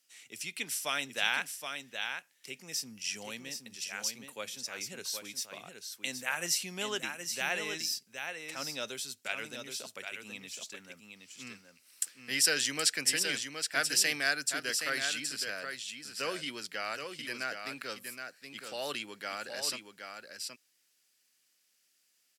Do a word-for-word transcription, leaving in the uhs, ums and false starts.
If you can find if that, you can find that, taking this enjoyment this and just enjoyment asking questions, how you hit a sweet spot. You hit a sweet and spot. That is humility. And that is humility. That is, that is counting others as better than yourself by taking an interest in them. Mm. He says, you must continue. Says, you must continue. Have the same attitude that Christ Jesus had. Christ Jesus Though he was God, Though he, he did not God, think of equality with God as something.